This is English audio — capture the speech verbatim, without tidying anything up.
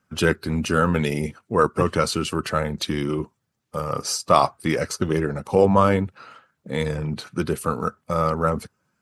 project in Germany where protesters were trying to uh, stop the excavator in a coal mine and the different uh, ramifications